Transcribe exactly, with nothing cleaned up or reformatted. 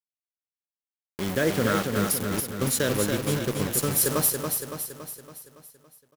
Il Dayton Art conserva il dipinto con San Sebastiano.